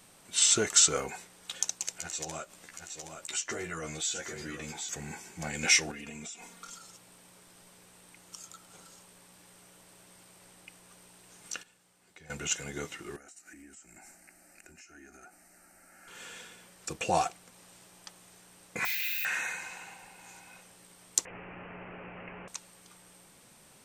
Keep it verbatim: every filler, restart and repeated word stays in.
six, so that's a lot that's a lot straighter on the second readings from my initial readings. Okay, I'm just going to go through the rest of these and then show you the the plot.